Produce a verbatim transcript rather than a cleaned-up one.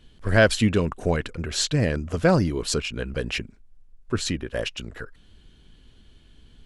"Perhaps you don't quite understand the value of such an invention," proceeded Ashton-Kirk.